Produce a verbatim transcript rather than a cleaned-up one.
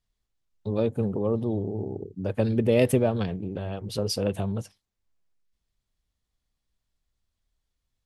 الفايكنج برضو ده كان بداياتي بقى مع المسلسلات عامة.